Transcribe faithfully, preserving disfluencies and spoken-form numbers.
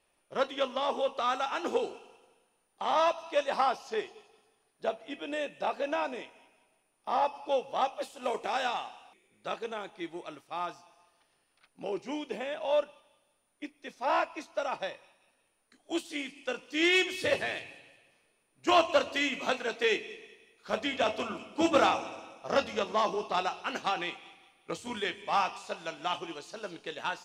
रदियल्लाहु ताला अन्हु आपके लिहाज से जब इब्ने दगना ने आपको वापस लौटाया, दगना के वो अल्फाज मौजूद हैं और इत्तिफाक इस तरह है कि उसी तरतीब से है जो तरतीब हजरते खदीजातुल कुबरा रदियल्लाहु ताला अन्हा ने रसूल पाक सल्लल्लाहु अलैहि वसल्लम के लिहाज